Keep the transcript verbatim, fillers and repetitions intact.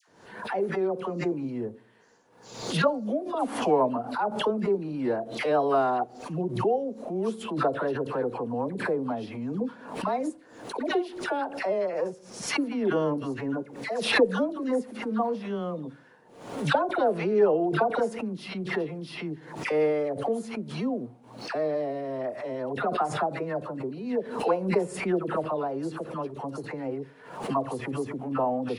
Aí veio a pandemia. De alguma forma, a pandemia, ela mudou o curso da trajetória econômica, eu imagino, mas como a gente está é, se virando ainda, é, chegando nesse final de ano, dá para ver ou dá para sentir que a gente é, conseguiu é, é, ultrapassar bem a pandemia, ou ainda é cedo para falar isso, afinal de contas tem aí uma possível segunda onda